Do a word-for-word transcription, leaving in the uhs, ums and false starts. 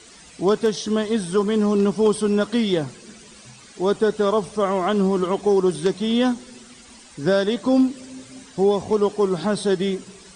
وتشمئز منه النفوس النقية وتترفع عنه العقول الزكية. ذلكم هو خلق الحسد